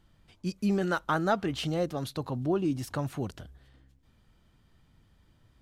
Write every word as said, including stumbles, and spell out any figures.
И именно она причиняет вам столько боли и дискомфорта.